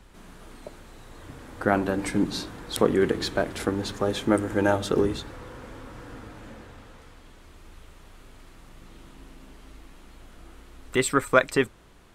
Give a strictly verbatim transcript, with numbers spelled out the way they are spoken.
Grand entrance. It's what you would expect from this place, from everything else at least. This reflective